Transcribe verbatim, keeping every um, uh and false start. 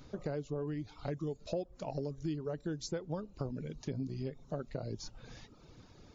archives where we hydro-pulped all of the records that weren't permanent in the archives.